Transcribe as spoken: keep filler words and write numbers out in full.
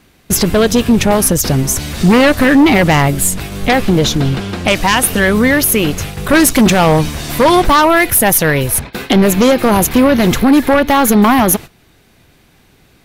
stability control systems, rear curtain airbags, air conditioning, a pass-through rear seat, cruise control, full power accessories, and this vehicle has fewer than twenty-four thousand miles.